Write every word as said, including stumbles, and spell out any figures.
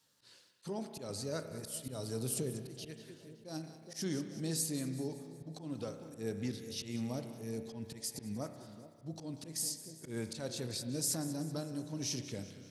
Prompt yaz ya, yaz ya da söyle de ki ben şuyum, mesleğim bu, bu konuda bir şeyim var, kontekstim var. Bu konteks çerçevesinde senden benimle konuşurken